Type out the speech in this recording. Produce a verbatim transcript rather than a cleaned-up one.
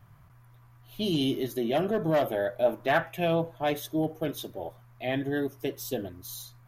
He is the younger brother of Dapto High School principal Andrew Fitzsimmons.